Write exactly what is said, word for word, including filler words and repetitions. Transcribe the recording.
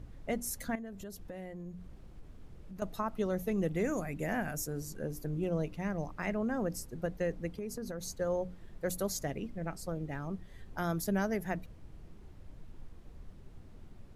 It's kind of just been the popular thing to do, I guess, is, is to mutilate cattle. I don't know. It's but the, the cases are still they're still steady. They're not slowing down. Um, so now they've had